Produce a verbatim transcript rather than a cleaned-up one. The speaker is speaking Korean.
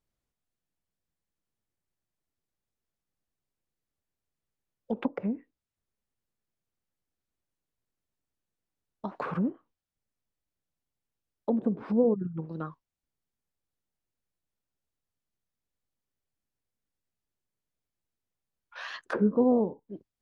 어떻게? 아, 그래? 엄청 부어오르는구나. 그거